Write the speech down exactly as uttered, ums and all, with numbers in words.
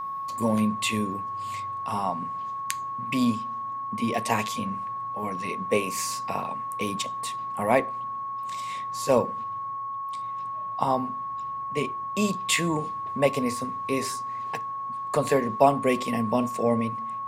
going to um, be the attacking or the base um, agent. All right. So um, the E two mechanism is considered bond breaking and bond forming